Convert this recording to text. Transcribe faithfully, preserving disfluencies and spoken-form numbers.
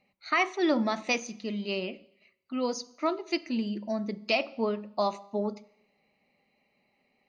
Hypholoma fasciculaire grows prolifically on the deadwood of both